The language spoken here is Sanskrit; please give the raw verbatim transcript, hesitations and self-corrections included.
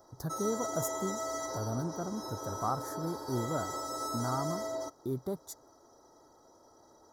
ठकेव अस्ति। तदनन्तरं तत्र पार्श्वे एव नाम एटच्